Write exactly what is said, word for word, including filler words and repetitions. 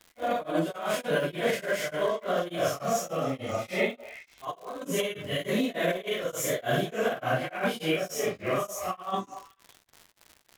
पञ्चाशदधिकषट्शतोत्तरसहस्रतमे वर्षे औरङ्गजेब देहलीनगरे तस्य अधिकृतराजाभिषेकस्य व्यवस्थाम्